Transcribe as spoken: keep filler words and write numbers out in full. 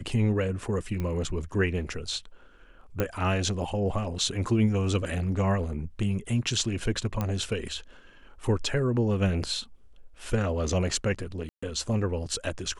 The king read for a few moments with great interest, the eyes of the whole house, including those of Anne Garland, being anxiously fixed upon his face, for terrible events fell as unexpectedly as thunderbolts at this